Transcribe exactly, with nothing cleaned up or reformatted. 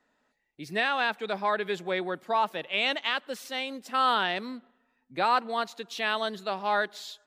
He's now after the heart of his wayward prophet. And at the same time, God wants to challenge the hearts